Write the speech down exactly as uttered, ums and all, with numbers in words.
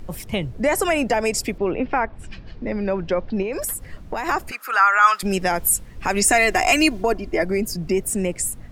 of ten. There are so many damaged people. In fact, let me not drop names, but I have people around me that have decided that anybody they are going to date next